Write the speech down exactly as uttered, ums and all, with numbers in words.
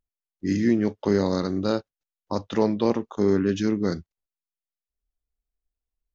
Июнь окуяларында патрондор көп эле жүргөн.